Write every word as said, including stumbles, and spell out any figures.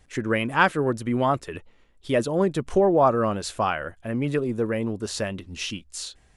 Should rain afterwards be wanted, he has only to pour water on his fire, and immediately the rain will descend in sheets.